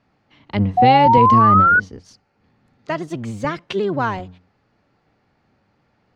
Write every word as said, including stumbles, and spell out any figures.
and fair data analysis. That is exactly why